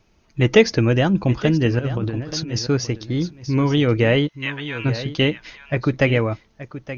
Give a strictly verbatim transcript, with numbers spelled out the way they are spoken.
Les textes modernes comprennent des œuvres de Natsume Soseki, Mori Ogai et Ryūnosuke Akutagawa.